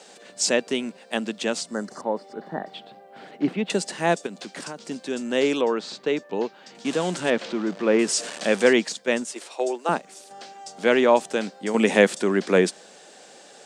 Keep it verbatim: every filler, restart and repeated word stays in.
setting and adjustment costs attached. If you just happen to cut into a nail or a staple, you don't have to replace a very expensive whole knife. Very often you only have to replace